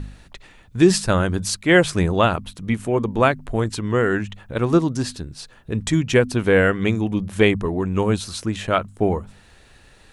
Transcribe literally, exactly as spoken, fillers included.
This time had scarcely elapsed before the black points emerged at a little distance, and two jets of air mingled with vapor were noiselessly shot forth.